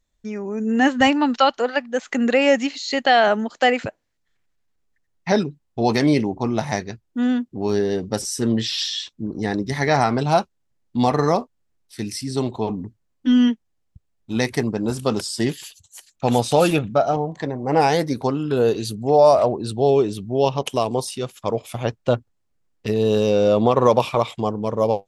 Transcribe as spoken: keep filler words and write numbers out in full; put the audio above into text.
والناس دايما بتقعد تقول لك ده اسكندرية دي في الشتاء مختلفة. حلو، هو جميل وكل حاجة، امم. وبس مش يعني دي حاجة هعملها مرة في السيزون كله. امم. لكن بالنسبة للصيف، فمصايف بقى ممكن ان انا عادي كل اسبوع او اسبوع واسبوع هطلع مصيف، هروح في حتة. آه، مرة بحر احمر، مرة